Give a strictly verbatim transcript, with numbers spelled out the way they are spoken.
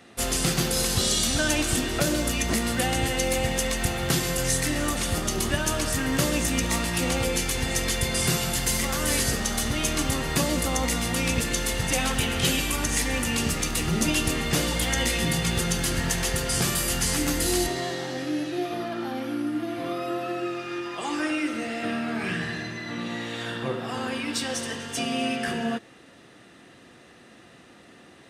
Or are you just a decoy?